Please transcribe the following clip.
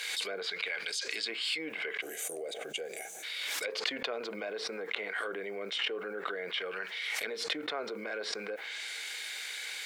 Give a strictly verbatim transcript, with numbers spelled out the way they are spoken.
medicine cabinets is a huge victory for West Virginia. That's two tons of medicine that can't hurt anyone's children or grandchildren, and it's two tons of medicine that